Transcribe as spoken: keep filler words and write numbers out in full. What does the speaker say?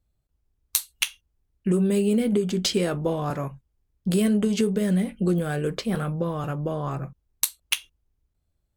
Lumegine ducu tye aboro gin ducu bene gunywalo lutino aboro aboro.